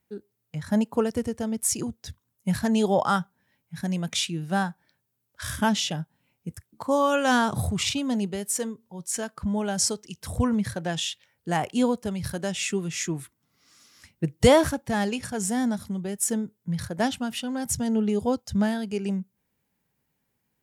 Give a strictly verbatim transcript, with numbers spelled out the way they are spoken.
איך אני קולטת את המציאות, איך אני רואה, איך אני מקשיבה, חשה, את כל החושים אני בעצם רוצה כמו לעשות התחול מחדש, להאיר אותה מחדש שוב ושוב. ודרך התהליך הזה אנחנו בעצם מחדש מאפשרים לעצמנו לראות מה הרגלים.